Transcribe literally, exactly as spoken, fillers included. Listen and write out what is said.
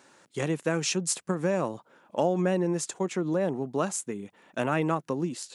Yet if thou shouldst prevail, all men in this tortured land will bless thee, and I not the least.